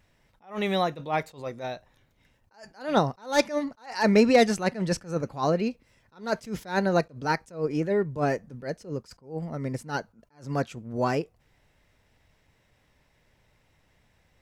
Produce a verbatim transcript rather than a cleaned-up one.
I don't even like the black toes like that. I, I don't know. I like them. I, I maybe I just like them just because of the quality. I'm not too fan of like the black toe either, but the bread toe looks cool. I mean, it's not as much white.